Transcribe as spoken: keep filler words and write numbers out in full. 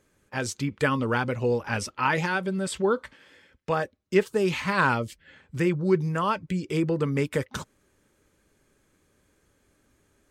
as deep down the rabbit hole as I have in this work, but if they have, they would not be able to make a